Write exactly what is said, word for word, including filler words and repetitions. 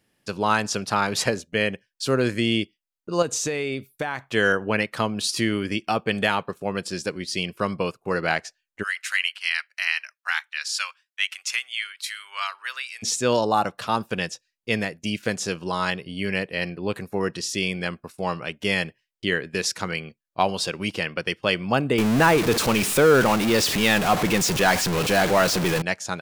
line sometimes has been sort of the, let's say, factor when it comes to the up and down performances that we've seen from both quarterbacks during training camp and practice. So they continue to uh, really instill a lot of confidence in that defensive line unit, and looking forward to seeing them perform again here this coming, almost at weekend, but they play Monday night, the twenty-third on E S P N up against the Jacksonville Jaguars. Will be the next time